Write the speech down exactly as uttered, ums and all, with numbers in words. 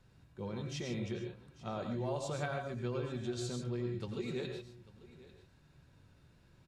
Go in and change it. Uh, you also have the ability to just simply delete it